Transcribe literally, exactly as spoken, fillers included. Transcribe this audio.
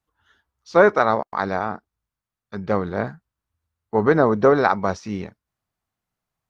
سيطروا على الدولة وبنوا الدولة العباسية.